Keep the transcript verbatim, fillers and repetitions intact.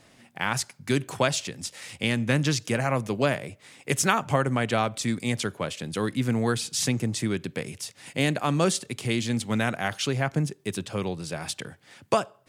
Ask good questions and then just get out of the way. It's not part of my job to answer questions or even worse, sink into a debate. And on most occasions when that actually happens, it's a total disaster. But